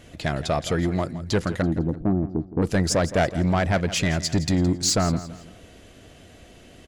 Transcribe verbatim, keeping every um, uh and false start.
countertops, or you want different kinds of appliances or things like that, you might have a chance to do some